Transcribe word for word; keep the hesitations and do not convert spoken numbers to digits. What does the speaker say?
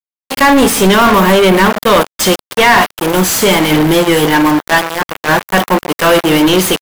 Cami, si no vamos a ir en auto, chequea que no sea en el medio de la montaña, porque va a estar complicado ir y venir si